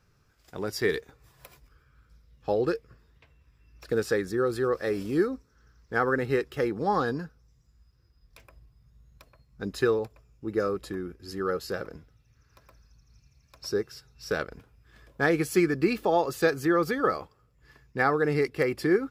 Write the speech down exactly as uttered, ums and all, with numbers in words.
Now let's hit it. Hold it. It's going to say zero zero A U. Now we're going to hit K one until we go to zero seven. six, seven. Now you can see the default is set zero zero. Now we're going to hit K two.